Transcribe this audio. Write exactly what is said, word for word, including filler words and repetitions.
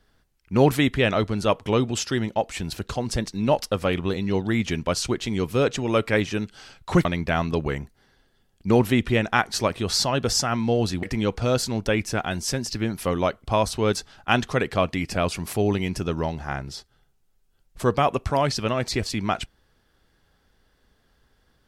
NordVPN opens up global streaming options for content not available in your region by switching your virtual location quickly running down the wing. NordVPN acts like your cyber Sam Morsey, protecting your personal data and sensitive info like passwords and credit card details from falling into the wrong hands. For about the price of an I T F C match...